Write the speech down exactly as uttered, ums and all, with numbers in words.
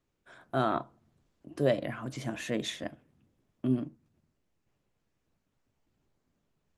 嗯，对，然后就想试一试。嗯